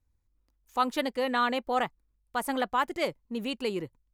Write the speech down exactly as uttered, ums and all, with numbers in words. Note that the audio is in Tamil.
ஃபங்ஷனுக்கு நானே போறேன். பசங்கள பாத்துட்டு நீ வீட்ல இரு.